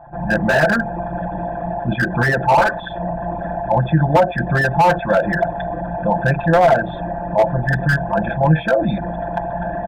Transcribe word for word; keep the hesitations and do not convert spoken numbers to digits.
Does that matter? Is your three of hearts? I want you to watch your three of hearts right here. Don't take your eyes off of your three. I just want to show you.